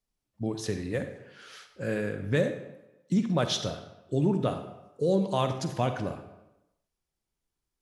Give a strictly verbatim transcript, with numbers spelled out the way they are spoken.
bu seriye. Ee, ve ilk maçta olur da on artı farkla